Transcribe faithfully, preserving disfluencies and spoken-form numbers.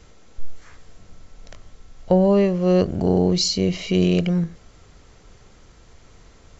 ой вы гуси фильм